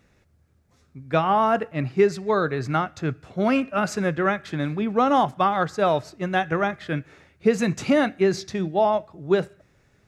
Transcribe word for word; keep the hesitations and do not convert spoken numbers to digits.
God and His Word is not to point us in a direction and we run off by ourselves in that direction. His intent is to walk with